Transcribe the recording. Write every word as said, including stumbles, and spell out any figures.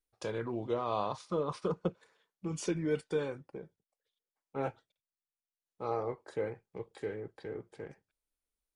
Te ne Luca, ah. Non sei divertente. Eh, ah, ok, ok, ok, ok.